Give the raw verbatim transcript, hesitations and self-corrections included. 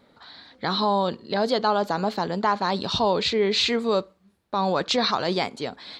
然后了解到了咱们法轮大法以后，是师傅帮我治好了眼睛，